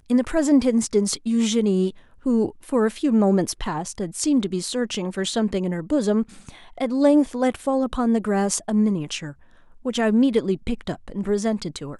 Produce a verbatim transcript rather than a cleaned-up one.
In the present instance, Eugenie, who for a few moments past had seemed to be searching for something in her bosom, at length let fall upon the grass a miniature, which I immediately picked up and presented to her.